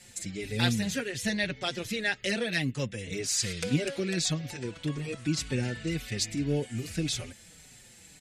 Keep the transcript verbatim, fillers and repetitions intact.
Ascensores Cener patrocina Herrera en COPE. Es el miércoles once de octubre, víspera de festivo, luce el sol.